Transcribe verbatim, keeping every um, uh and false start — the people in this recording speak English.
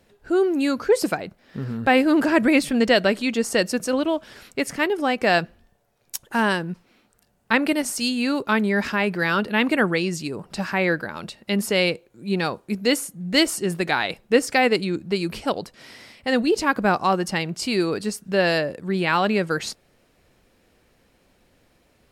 whom you crucified, mm-hmm. by whom God raised from the dead, like you just said. So it's a little, it's kind of like a, um, I'm going to see you on your high ground and I'm going to raise you to higher ground and say, you know, this, this is the guy, this guy that you, that you killed. And then we talk about all the time too, just the reality of verse